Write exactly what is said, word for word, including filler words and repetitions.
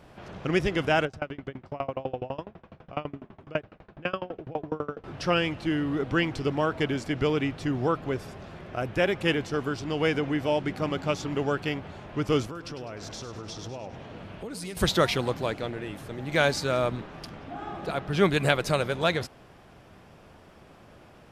And we think of that as having been cloud all along. Um, but now what we're trying to bring to the market is the ability to work with uh, dedicated servers in the way that we've all become accustomed to working with those virtualized servers as well. What does the infrastructure look like underneath? I mean, you guys, um, I presume, didn't have a ton of it. Legacy.